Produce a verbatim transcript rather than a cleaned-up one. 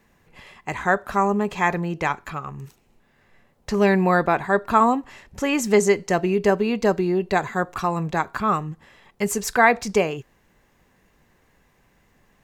at harp column academy dot com. To learn more about Harp Column, please visit w w w dot harp column dot com and subscribe today.